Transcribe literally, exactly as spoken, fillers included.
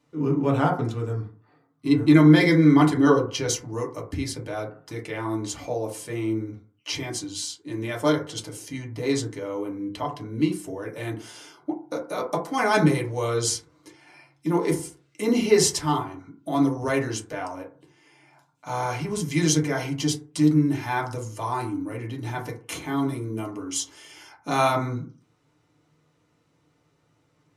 What happens with him? You, you know, Megan Montemurro just wrote a piece about Dick Allen's Hall of Fame chances in The Athletic just a few days ago and talked to me for it. And a, a point I made was, you know, if in his time on the writer's ballot, uh, he was viewed as a guy who just didn't have the volume, right? Who didn't have the counting numbers. Um,